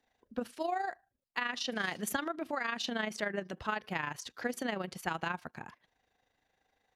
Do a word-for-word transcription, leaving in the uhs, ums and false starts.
before Ash and I, the summer before Ash and I started the podcast, Chris and I went to South Africa.